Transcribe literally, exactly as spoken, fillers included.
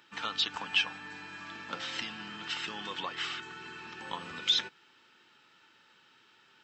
Consequential. A thin film of life on an obscure